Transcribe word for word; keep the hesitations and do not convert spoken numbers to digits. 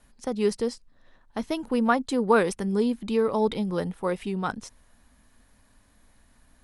said Eustace. "I think we might do worse than leave dear old England for a few months."